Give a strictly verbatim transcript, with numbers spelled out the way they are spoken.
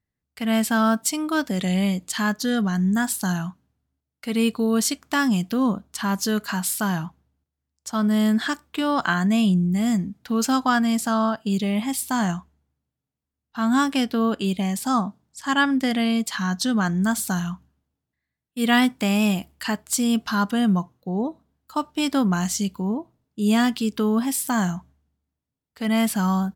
그래서 친구들을 자주 만났어요. 그리고 식당에도 자주 갔어요. 저는 학교 안에 있는 도서관에서 일을 했어요. 방학에도 일해서 사람들을 자주 만났어요. 일할 때 같이 밥을 먹고 커피도 마시고 이야기도 했어요. 그래서